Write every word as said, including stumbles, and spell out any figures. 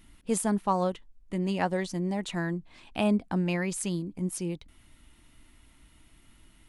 His son followed, then the others in their turn, and a merry scene ensued.